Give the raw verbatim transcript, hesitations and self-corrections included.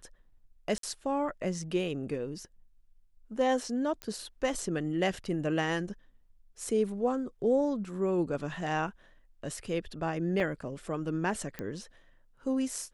as far as game goes, there's not a specimen left in the land, save one old rogue of a hare, escaped by miracle from the massacres, who is